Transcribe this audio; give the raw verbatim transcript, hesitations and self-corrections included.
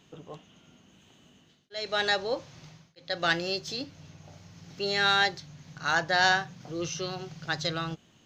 লাই বানাবো, এটা বানিয়েছি। পেঁয়াজ, আদা, রসুন, কাঁচা লঙ্কা